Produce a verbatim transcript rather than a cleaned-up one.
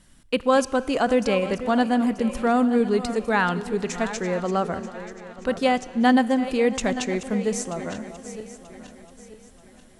It was but the other day that one of them had been thrown rudely to the ground through the treachery of a lover. But yet none of them feared treachery from this lover.